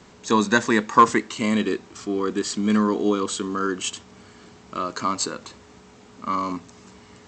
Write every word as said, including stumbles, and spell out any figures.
So it's definitely a perfect candidate for this mineral oil submerged uh, concept. Um,